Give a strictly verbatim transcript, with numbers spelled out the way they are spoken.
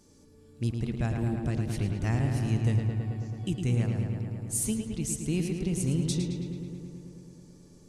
Me preparou para enfrentar a vida e dela sempre esteve presente.